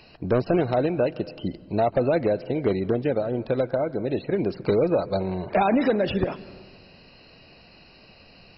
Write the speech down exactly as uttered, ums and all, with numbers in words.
don sanin halin da ake ciki na fa zagaya cikin gari don jin ra'ayin talakawa game da shirin da suka yi wa zaben. A ni kan na shirya